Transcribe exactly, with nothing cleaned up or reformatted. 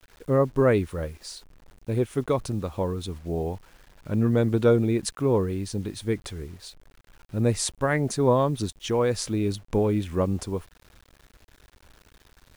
were a brave race. They had forgotten the horrors of war, and remembered only its glories and its victories, and they sprang to arms as joyously as boys run to a